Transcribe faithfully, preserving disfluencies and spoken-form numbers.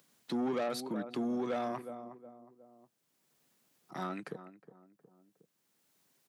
pittura, scultura, anche.